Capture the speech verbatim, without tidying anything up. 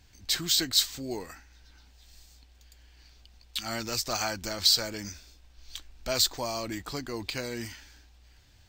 two sixty-four. Alright, that's the high def setting. Best quality. Click OK.